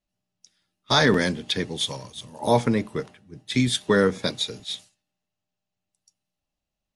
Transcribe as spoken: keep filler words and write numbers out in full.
Higher-end table saws are often equipped with T-square fences.